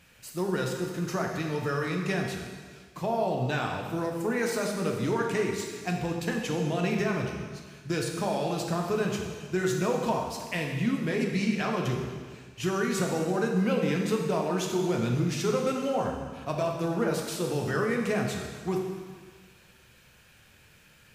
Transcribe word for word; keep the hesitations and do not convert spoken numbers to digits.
the risk of contracting ovarian cancer. Call now for a free assessment of your case and potential money damages. This call is confidential. There's no cost, and you may be eligible. Juries have awarded millions of dollars to women who should have been warned about the risks of ovarian cancer with